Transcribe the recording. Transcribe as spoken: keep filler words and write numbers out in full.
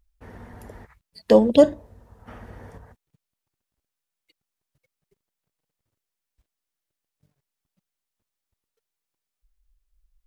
Tôi không thích.